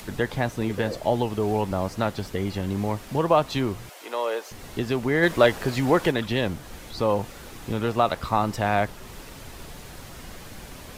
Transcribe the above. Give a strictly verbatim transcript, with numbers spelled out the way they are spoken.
they're canceling events all over the world now. It's not just Asia anymore. What about you? You know, is is it weird? Like, because you work in a gym, so you know there's a lot of contact.